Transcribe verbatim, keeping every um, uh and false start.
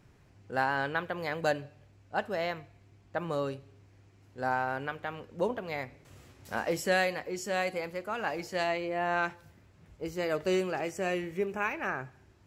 là năm trăm ngàn bình, ét vê em một trăm mười là năm trăm bốn trăm ngàn. À, i xê nè, i xê thì em sẽ có là i xê uh, i xê đầu tiên là i xê Rim Thái nè,